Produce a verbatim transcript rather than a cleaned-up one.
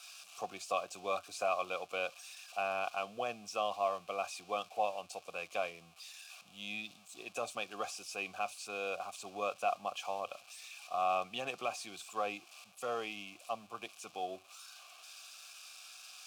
probably started to work us out a little bit. Uh, and when Zaha and Bolasie weren't quite on top of their game, you it does make the rest of the team have to have to work that much harder. Um, Yannick Bolasie was great, very unpredictable.